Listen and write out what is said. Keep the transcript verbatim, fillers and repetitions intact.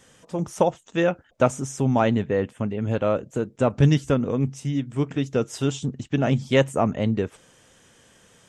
Software, das ist so meine Welt, von dem her, da, da, da bin ich dann irgendwie wirklich dazwischen. Ich bin eigentlich jetzt am Ende